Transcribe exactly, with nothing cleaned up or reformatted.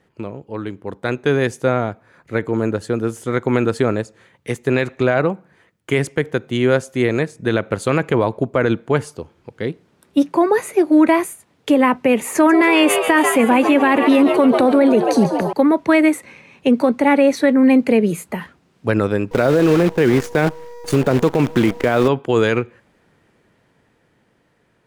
¿no? O lo importante de esta recomendación, de estas recomendaciones, es tener claro qué expectativas tienes de la persona que va a ocupar el puesto, ¿ok? ¿Y cómo aseguras que la persona esta se va a llevar bien con todo el equipo? ¿Cómo puedes encontrar eso en una entrevista? Bueno, de entrada en una entrevista es un tanto complicado poder